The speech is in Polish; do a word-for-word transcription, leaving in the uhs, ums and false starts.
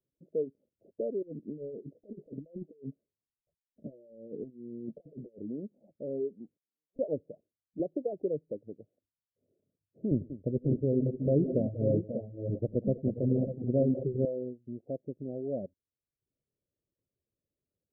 Tutaj cztery, cztery segmenty kategorii. Proszę, dlaczego akurat tak tego? Hmm, to jest jednostronnicza. Zapytać, natomiast wydaje mi się, że Biszewczyk miał łeb.